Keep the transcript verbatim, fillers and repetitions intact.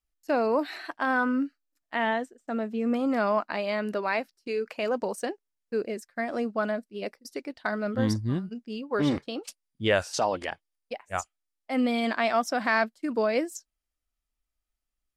So, um, as some of you may know, I am the wife to Caleb Olson, who is currently one of the acoustic guitar members mm-hmm. on the worship mm. team. Yes, solid guy. Yes. Yeah. And then I also have two boys.